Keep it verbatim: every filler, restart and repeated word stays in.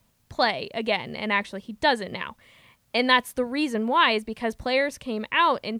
play again. And actually he doesn't now. And that's the reason why, is because players came out and